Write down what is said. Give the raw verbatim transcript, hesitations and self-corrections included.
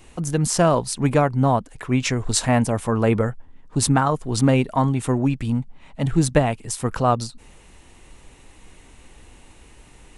Gods themselves regard not a creature whose hands are for labor, whose mouth was made only for weeping, and whose back is for clubs.